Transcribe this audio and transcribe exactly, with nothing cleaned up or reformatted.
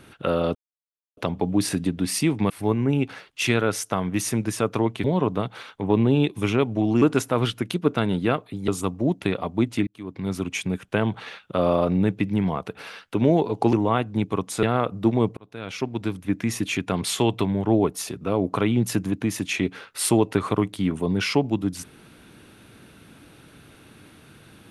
е, там бабуся, дідусів, вони через там вісімдесят років мору, да, вони вже були. Коли ти ставиш такі питання, я, я забути, аби тільки от незручних тем е, не піднімати. Тому, коли ладні про це, я думаю про те, а що буде в дві тисячі сотому році, да, українці дві тисячі сотих років, вони що будуть